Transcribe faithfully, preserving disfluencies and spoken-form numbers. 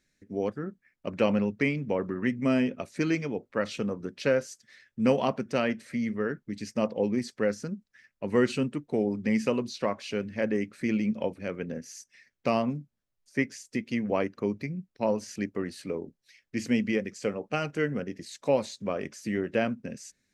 water, abdominal pain, borborygmi, a feeling of oppression of the chest, no appetite, fever, which is not always present, aversion to cold, nasal obstruction, headache, feeling of heaviness, tongue, thick, sticky, white coating, pulse, slippery, slow. This may be an external pattern when it is caused by exterior dampness.